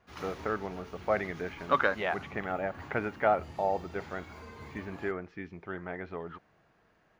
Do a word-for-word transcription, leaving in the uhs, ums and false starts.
The third one was the Fighting Edition. Okay. Yeah. Which came out after, because it's got all the different Season two and Season three Megazords.